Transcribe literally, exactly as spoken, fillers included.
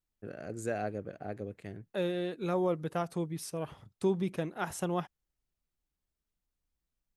اجزاء عجب عجبك يعني؟ آه، الاول بتاع توبي، الصراحه توبي كان احسن واحد.